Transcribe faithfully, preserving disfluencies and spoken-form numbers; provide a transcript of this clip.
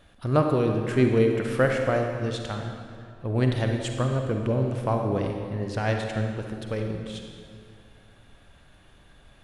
Unluckily, the tree waved a fresh bite this time, a wind having sprung up and blown the fog away, and his eyes turned with its wavings.